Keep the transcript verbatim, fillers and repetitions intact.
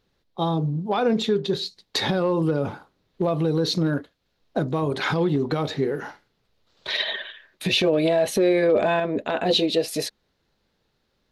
Um, why don't you just tell the lovely listener about how you got here? For sure, yeah. So um, as you just described,